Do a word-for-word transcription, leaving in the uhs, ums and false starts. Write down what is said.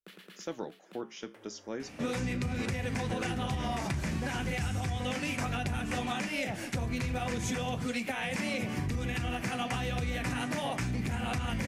Several courtship displays posted.